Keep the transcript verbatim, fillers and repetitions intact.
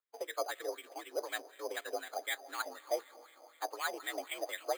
I think it's called I Feel Easy Liberal Men will still be under one that like that, not in this post. Uh, provided men maintain that they are